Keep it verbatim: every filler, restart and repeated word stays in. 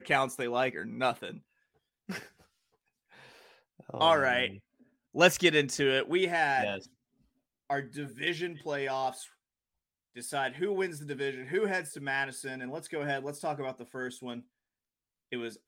accounts they like or nothing. oh, All right, man. Let's get into it. We had yes. our division playoffs. Decide who wins the division, who heads to Madison, and let's go ahead. Let's talk about the first one. It was